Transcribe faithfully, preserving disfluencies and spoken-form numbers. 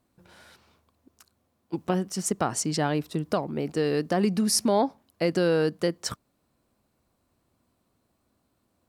Bah, je ne sais pas si j'arrive tout le temps, mais de, d'aller doucement et de, d'être